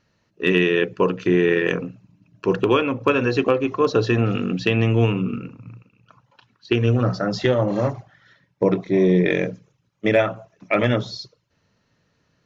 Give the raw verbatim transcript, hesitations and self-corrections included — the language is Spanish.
eh, porque, porque, bueno, pueden decir cualquier cosa sin, sin, ningún, sin ninguna sanción, ¿no? Porque, mira, al menos